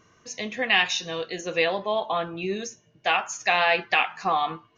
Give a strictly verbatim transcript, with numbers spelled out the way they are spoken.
International is available on news dot sky dot com.